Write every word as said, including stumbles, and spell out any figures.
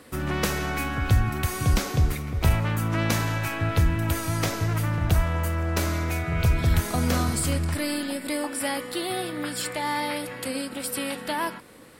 Он носит крылья в рюкзаке и мечтает, и грустит так.